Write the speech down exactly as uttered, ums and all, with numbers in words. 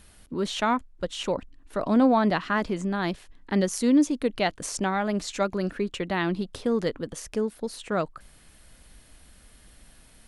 It was sharp but short, for Onawandah had his knife, and as soon as he could get the snarling, struggling creature down, he killed it with a skillful stroke.